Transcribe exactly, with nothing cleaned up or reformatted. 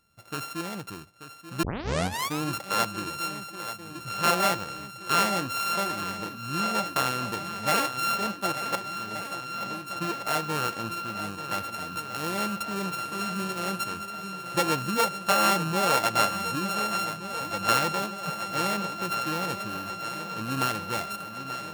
Christianity. This seems obvious. However, I am certain that you will find that that simple statement leads to other intriguing questions and to intriguing answers that reveal far more about Jesus, the Bible, and Christianity than you might have guessed.